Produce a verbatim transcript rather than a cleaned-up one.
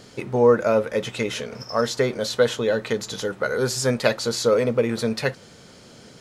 Board of Education. Our state and especially our kids deserve better. This is in Texas, so anybody who's in Texas